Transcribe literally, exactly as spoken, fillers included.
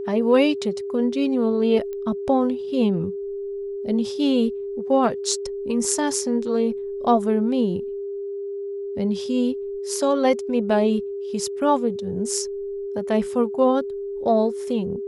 I waited continually upon him, and he watched incessantly over me. And he so led me by his providence that I forgot all things.